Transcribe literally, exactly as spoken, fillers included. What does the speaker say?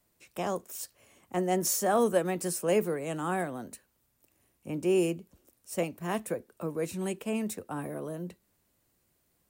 Celts and then sell them into slavery in Ireland. Indeed, Saint Patrick originally came to Ireland